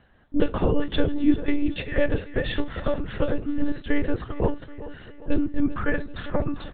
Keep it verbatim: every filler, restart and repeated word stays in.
The College of New Age had a special fund for administrators called an Impressed Fund.